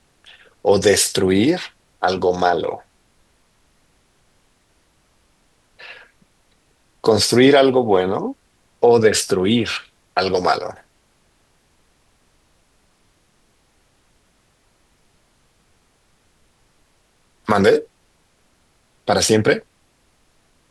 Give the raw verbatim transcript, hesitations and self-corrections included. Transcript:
o destruir algo malo. Construir algo bueno o destruir algo malo. ¿Mande? ¿Para siempre?